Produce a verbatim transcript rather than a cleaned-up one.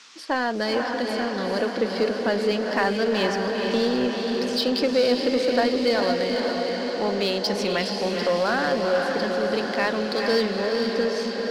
Cansada, aí eu falei assim: "Ah não, agora eu prefiro fazer em casa mesmo", e tinha que ver a felicidade dela, né. O ambiente, assim, mais controlado, as crianças brincaram todas juntas.